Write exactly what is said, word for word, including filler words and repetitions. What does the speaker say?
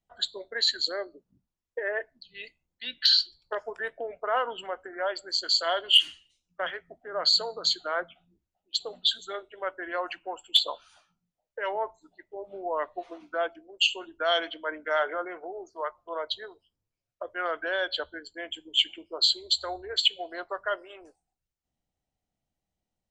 estão precisando é, de Pix para poder comprar os materiais necessários para a recuperação da cidade, estão precisando de material de construção. É óbvio que, como a comunidade muito solidária de Maringá já levou os donativos, a Bernadette, a presidente do Instituto Assim, estão neste momento a caminho